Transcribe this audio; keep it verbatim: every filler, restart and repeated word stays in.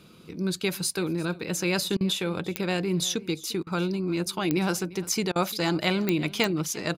måske at forstå netop. Altså jeg synes jo, og det kan være, at det er en subjektiv holdning, men jeg tror egentlig også, at det tit og ofte er en almen erkendelse, at